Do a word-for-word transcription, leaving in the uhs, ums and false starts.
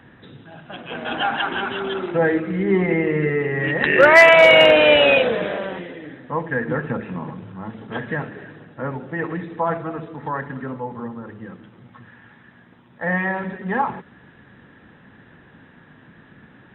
Say, yeah. Okay, they're catching on. I, I can't. It'll be at least five minutes before I can get them over on that again. And, yeah.